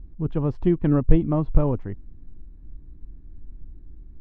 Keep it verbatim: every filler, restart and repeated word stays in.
Which of us two can repeat most poetry?